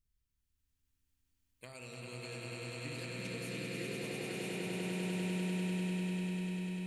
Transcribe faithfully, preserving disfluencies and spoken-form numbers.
Caramba, velho.